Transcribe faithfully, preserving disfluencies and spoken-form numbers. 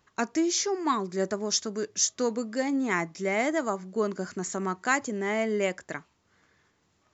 А ты еще мал для того, чтобы, чтобы гонять для этого в гонках на самокате на электро.